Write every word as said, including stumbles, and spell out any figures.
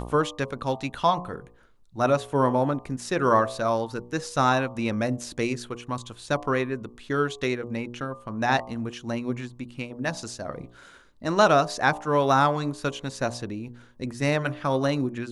first difficulty conquered, let us for a moment consider ourselves at this side of the immense space which must have separated the pure state of nature from that in which languages became necessary. And let us, after allowing such necessity, examine how languages